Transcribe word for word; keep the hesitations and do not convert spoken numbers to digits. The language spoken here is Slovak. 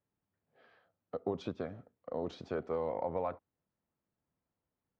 Určite. Určite je to oveľa